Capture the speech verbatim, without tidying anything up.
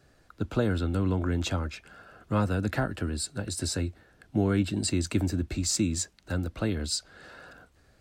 The players are no longer in charge. Rather, the character is, that is to say, more agency is given to the P Cs than the players.